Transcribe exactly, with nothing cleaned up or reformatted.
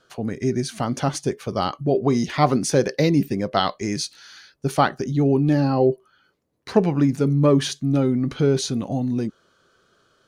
for me. It is fantastic for that. What we haven't said anything about is the fact that you're now probably the most known person on LinkedIn